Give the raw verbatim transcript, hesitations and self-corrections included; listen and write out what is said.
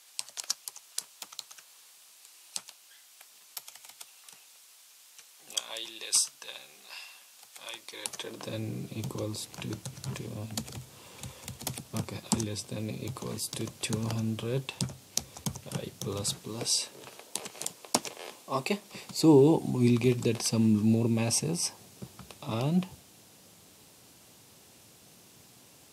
I less than I greater than equals to two hundred. Okay, I less than equals to two hundred, I plus plus. Okay, so we'll get that some more masses, and